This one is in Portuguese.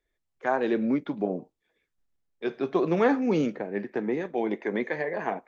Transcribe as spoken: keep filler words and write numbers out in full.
Cara, ele é muito bom. Eu, eu tô, não é ruim, cara. Ele também é bom. Ele também carrega rápido.